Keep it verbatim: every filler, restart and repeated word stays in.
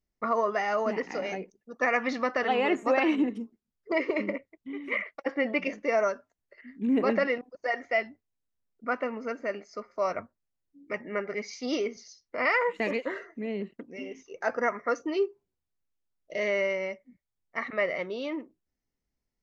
ما هو بقى هو لا، ده السؤال، غير. ما تعرفيش بطل غيري الم... بطل الم... السؤال. بس نديك اختيارات. بطل المسلسل، بطل مسلسل الصفارة. ما ما تغشيش ها. مش هغش. ماشي. ماشي. أكرم حسني، آه، أحمد أمين،